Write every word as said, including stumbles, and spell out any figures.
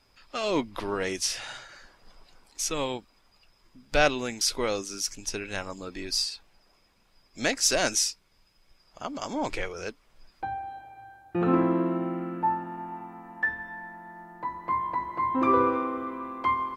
Oh, great. So, battling squirrels is considered animal abuse. Makes sense. I'm, I'm okay with it.